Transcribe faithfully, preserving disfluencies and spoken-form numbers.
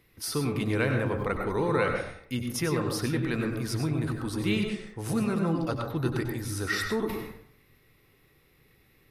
Лицом генерального прокурора и телом, слепленным из мыльных пузырей, вынырнул откуда-то из-за штор